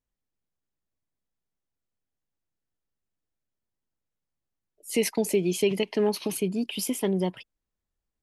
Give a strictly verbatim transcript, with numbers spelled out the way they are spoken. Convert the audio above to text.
C'est ce qu'on s'est dit, c'est exactement ce qu'on s'est dit. Tu sais, ça nous a pris